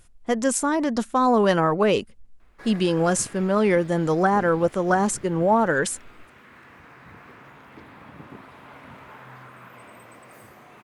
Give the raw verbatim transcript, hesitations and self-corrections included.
had decided to follow in our wake, he being less familiar than the latter with Alaskan waters.